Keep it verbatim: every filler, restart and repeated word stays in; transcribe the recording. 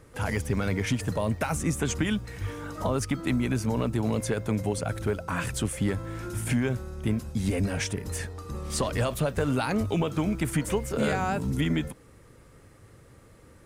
Tagesthema einer Geschichte bauen, das ist das Spiel. Und es gibt eben jedes Monat die Monatswertung, wo es aktuell acht zu vier für den Jänner steht. So, ihr habt heute lang um und um gefitzelt, ja. äh, wie mit